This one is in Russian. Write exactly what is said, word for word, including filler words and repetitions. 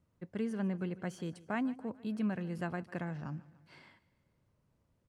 призваны были посеять панику и деморализовать горожан.